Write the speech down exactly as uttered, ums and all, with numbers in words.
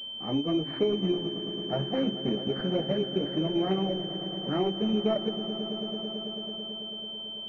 I'm going to show you a haystack. This is a haystack. You know, round, round thing you got.